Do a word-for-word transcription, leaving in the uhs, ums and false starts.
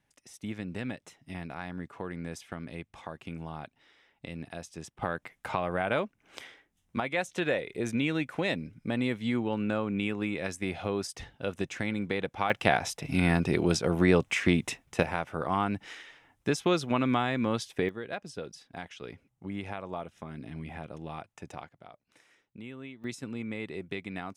Stephen Dimmitt, and I am recording this from a parking lot in Estes Park, Colorado. My guest today is Neely Quinn. Many of you will know Neely as the host of the Training Beta podcast, and it was a real treat to have her on. This was one of my most favorite episodes, actually. We had a lot of fun, and we had a lot to talk about. Neely recently made a big announcement